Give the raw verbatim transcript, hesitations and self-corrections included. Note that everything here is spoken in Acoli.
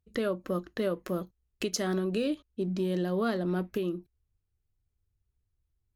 te opok te opok kicanogi idye lawala ma pink.